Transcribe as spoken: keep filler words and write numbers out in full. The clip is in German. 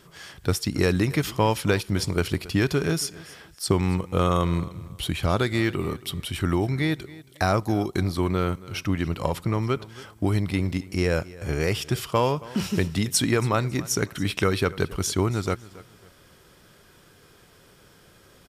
Dass die eher linke Frau vielleicht ein bisschen reflektierter ist, zum ähm, Psychiater geht oder zum Psychologen geht, ergo in so eine Studie mit aufgenommen wird, wohingegen die eher rechte Frau, wenn die zu ihrem Mann geht, sagt, ich glaube, ich habe Depressionen, der sagt,